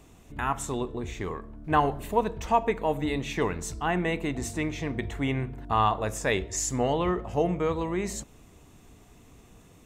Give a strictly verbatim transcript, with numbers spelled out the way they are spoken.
Absolutely sure. Now, for the topic of the insurance, I make a distinction between, uh, let's say, smaller home burglaries